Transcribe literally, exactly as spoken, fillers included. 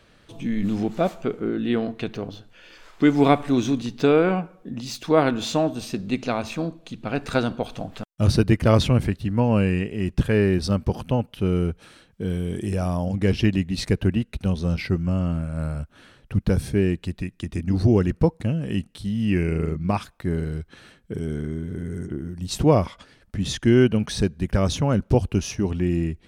du nouveau pape euh, Léon quatorze. Pouvez-vous rappeler aux auditeurs l'histoire et le sens de cette déclaration qui paraît très importante? Alors, cette déclaration, effectivement, est, est très importante euh, euh, et a engagé l'Église catholique dans un chemin euh, tout à fait qui était, qui était nouveau à l'époque hein, et qui euh, marque euh, euh, l'histoire, puisque donc, cette déclaration, elle porte sur les,